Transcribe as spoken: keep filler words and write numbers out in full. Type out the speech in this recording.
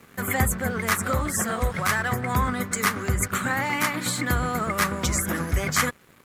Fast, but let's go slow. What I don't wanna do is crash, no. Just know that you're